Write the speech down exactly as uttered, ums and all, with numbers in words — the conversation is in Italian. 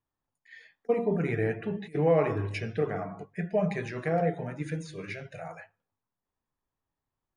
Può ricoprire tutti i ruoli del centrocampo e può anche giocare come difensore centrale.